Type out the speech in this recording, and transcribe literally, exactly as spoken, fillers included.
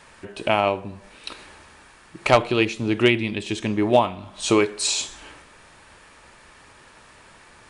um, calculation of the gradient is just going to be one. So it's